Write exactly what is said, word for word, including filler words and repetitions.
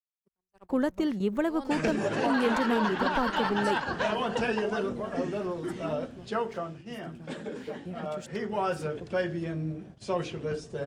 குளத்தில் இவ்வளவு கூட்டம் என்று நான் எதிர்பார்க்கவில்லை. He was a Fabian socialist.